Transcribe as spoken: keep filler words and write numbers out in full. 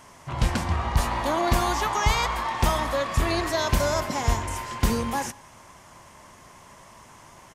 Don't lose your grip on the dreams of the past. You must